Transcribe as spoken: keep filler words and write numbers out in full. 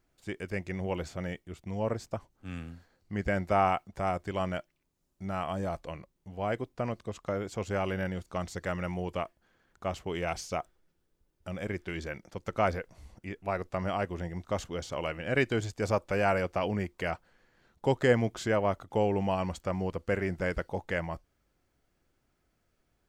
etenkin huolissani just nuorista, mm. miten tämä tää tilanne, nämä ajat on vaikuttanut, koska sosiaalinen just kanssakäyminen muuta kasvuiässä on erityisen, totta kai se vaikuttaa meidän aikuisenkin, mutta kasvuiässä oleviin erityisesti, ja saattaa jäädä jotain uniikkeja kokemuksia vaikka koulumaailmasta ja muuta perinteitä kokematta.